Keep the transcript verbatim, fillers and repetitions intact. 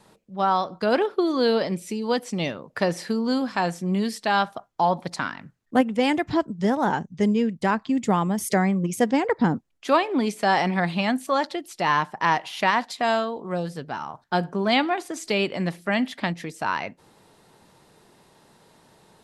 Well, go to Hulu and see what's new, because Hulu has new stuff all the time. Like Vanderpump Villa, the new docudrama starring Lisa Vanderpump. Join Lisa and her hand-selected staff at Chateau Rosabelle, a glamorous estate in the French countryside.